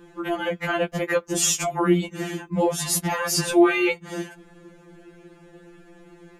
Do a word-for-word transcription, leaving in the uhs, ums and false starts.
We're gonna kind of pick up the story. Moses passes away.